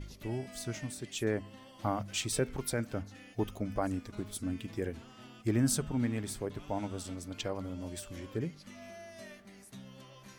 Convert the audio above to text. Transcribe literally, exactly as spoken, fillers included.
всъщност е, че а, шейсет процента от компаниите, които сме анкетирали, или не са променили своите планове за назначаване на нови служители,